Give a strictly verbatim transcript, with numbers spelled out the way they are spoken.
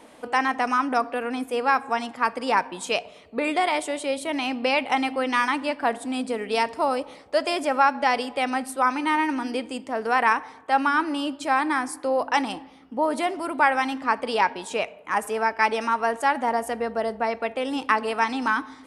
પોતાના તમામ ડોક્ટરોને સેવા આપવાની ખાતરી આપી છે। બિલ્ડર એસોસિએશને બેડ અને કોઈ નાણાકીય ખર્ચની જરૂરિયાત હોય તો તે જવાબદારી તેમજ સ્વામિનારાયણ મંદિર તિથલ દ્વારા તમામની ચા નાસ્તો અને ભોજન પૂરું પાડવાની ખાતરી આપી છે। આ સેવા કાર્યમાં વલસાડ ધારાસભ્ય ભરતભાઈ પટેલની આગેવાનીમાં